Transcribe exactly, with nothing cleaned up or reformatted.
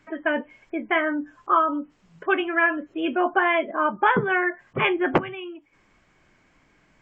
episode is them um putting around the steamboat, but uh, Butler ends up winning